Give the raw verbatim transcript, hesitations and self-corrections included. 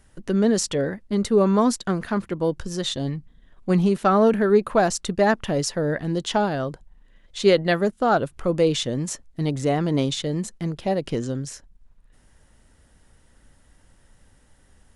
put the minister into a most uncomfortable position when he followed her request to baptize her and the child. She had never thought of probations and examinations and catechisms.